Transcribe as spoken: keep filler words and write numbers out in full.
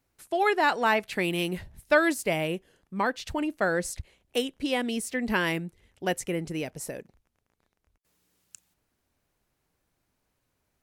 for that live training Thursday, March twenty-first, eight p.m. Eastern Time. Let's get into the episode.